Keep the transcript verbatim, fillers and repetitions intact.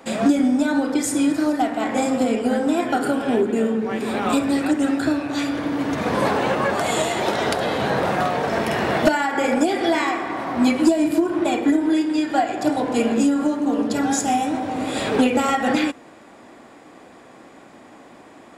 Nhìn nhau một chút xíu thôi là cả đêm về ngơ ngác và không ngủ được. Em nói có đúng không anh? Và để nhắc lại những giây phút đẹp lung linh như vậy trong một tình yêu vô cùng trong sáng, người ta vẫn hay